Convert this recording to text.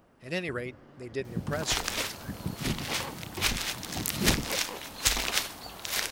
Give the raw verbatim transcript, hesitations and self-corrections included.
At any rate, they didn't impress her.